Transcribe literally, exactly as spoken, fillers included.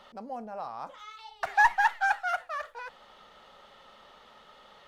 น้ำมนต์น่ะเหรอใช่